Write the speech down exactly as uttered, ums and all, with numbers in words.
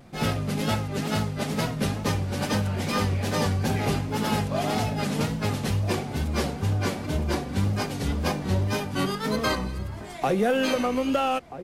Ayala mamunda.